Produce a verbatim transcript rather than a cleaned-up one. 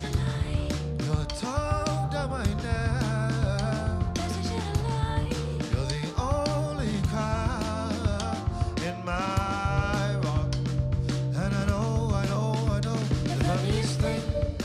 You're tongue down my neck. You're the only cry in my rock. And I know, I know, I know the funniest thing